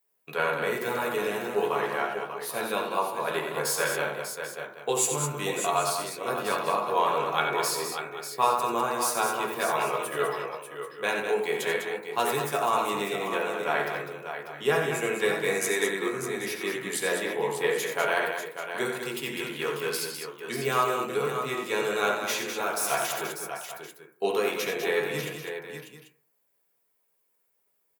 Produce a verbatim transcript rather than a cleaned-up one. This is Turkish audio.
da meydana gelen olaylar sallallahu aleyhi ve sellem. Osman bin As radiyallahu anh'ın annesi Fatıma-i Sakife anlatıyor. Ben o gece Hazreti Amine'nin yanındaydım. Yeryüzünde benzeri görülmemiş bir güzellik ortaya çıkarak gökteki bir yıldız dünyanın dört bir yanına ışıklar saçtı. Oda içinde bir